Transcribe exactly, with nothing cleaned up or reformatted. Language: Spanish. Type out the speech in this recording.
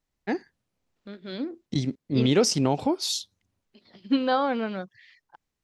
Ujú. Y Y miro sin ojos. no, no, no.